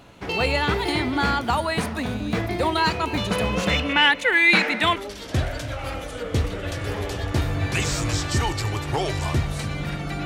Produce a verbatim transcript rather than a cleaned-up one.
The way I am, I'll always be. If you don't like my peaches, don't shake my tree. If you don't... Nation's children with role models.